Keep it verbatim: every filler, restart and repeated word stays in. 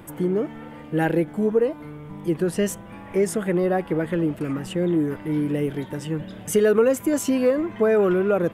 intestino, la recubre y entonces eso genera que baje la inflamación y, y la irritación. Si las molestias siguen, puede volverlo a retomar